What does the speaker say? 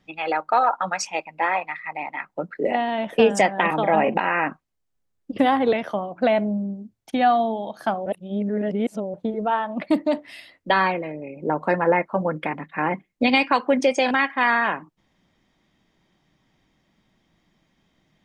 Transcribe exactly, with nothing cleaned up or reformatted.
ยังไงแล้วก็เอามาแชร์กันได้นะคะในอนาคตเผื่อได้ที่ค่ะจะตามขอรอยบ้างได้เลยขอแพลนเที่ยวเขาอย่างนี้ดูแลที่โซพี่บ้าง ได้เลยเราค่อยมาแลกข้อมูลกันนะคะยังไงขอบคุณเจเจมากค่ะ